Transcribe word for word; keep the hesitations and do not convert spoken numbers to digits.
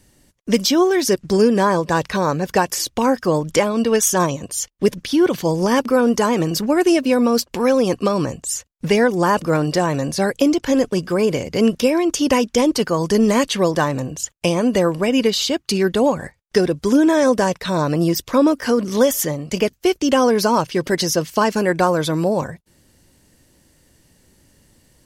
The jewelers at Blue Nile dot com have got sparkle down to a science with beautiful lab-grown diamonds worthy of your most brilliant moments. Their lab-grown diamonds are independently graded and guaranteed identical to natural diamonds, and they're ready to ship to your door. Go to Blue Nile dot com and use promo code LISTEN to get fifty dollars off your purchase of five hundred dollars or more.